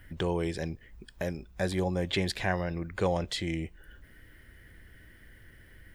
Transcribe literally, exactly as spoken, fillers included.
doorways, and and as you all know, James Cameron would go on to